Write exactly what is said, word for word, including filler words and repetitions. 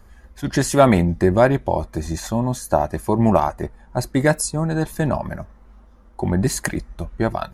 Successivamente varie ipotesi sono state formulate a spiegazione del fenomeno, come descritto più avanti.